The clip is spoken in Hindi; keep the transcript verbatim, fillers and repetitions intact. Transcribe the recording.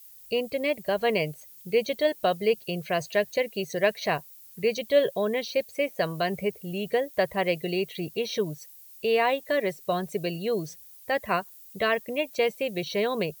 internet governance, digital public infrastructure की सुरक्षा, डिजिटल ओनरशिप से संबंधित लीगल तथा रेगुलेटरी इशूज़, ए आई का रिस्पॉन्सिबल यूज़ तथा डार्कनेट जैसे विषयों में